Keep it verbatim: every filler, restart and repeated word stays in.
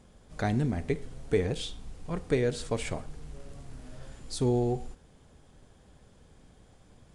kinematic pairs, or pairs for short. So